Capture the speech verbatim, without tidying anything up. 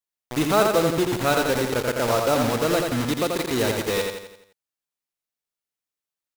ಬಿಹಾರ್ ಬಂಧು ಬಿಹಾರದಲ್ಲಿ ಪ್ರಕಟವಾದ ಮೊದಲ ಹಿಂದಿ ಪತ್ರಿಕೆಯಾಗಿದೆ.